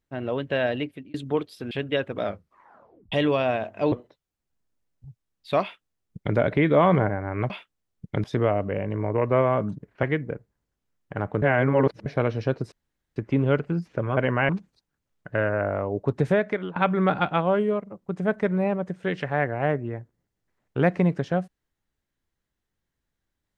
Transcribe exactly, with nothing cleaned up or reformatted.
يعني لو انت ليك في الاي سبورتس الشات دي هتبقى حلوه قوي. صح. ده اكيد اه، انا يعني عن نفسي بقى يعني الموضوع ده فا جدا. انا كنت يعني مرة مش على شاشات ستين هرتز، تمام، فارق معايا. آه وكنت فاكر قبل ما اغير، كنت فاكر ان هي ما تفرقش حاجه عادي يعني. لكن اكتشفت